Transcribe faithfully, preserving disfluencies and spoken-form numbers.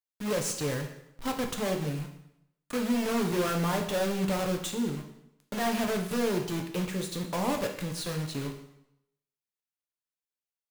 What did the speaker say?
Yes, dear, Papa told me. For you know you are my darling daughter too, and I have a very deep interest in all that concerns you.